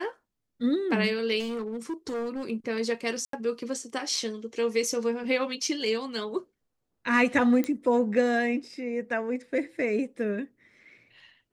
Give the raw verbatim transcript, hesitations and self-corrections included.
para Hum. eu ler em algum futuro, então eu já quero saber o que você tá achando, para eu ver se eu vou realmente ler ou não. Ai, tá muito empolgante, tá muito perfeito.